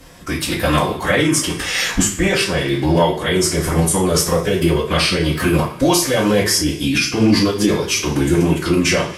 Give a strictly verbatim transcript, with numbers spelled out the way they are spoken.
Телеканал «Украинский». Успешной ли была украинская информационная стратегия в отношении Крыма после аннексии и что нужно делать, чтобы вернуть крымчан